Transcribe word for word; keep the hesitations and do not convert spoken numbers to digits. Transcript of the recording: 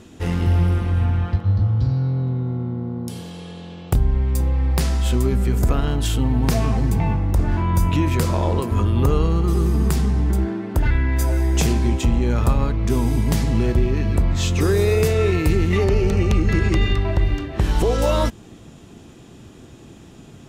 So if you find someone who gives you all of her love, take it to your heart, don't let it stray. For one